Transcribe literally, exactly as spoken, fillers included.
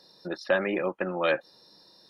The semi-open lift.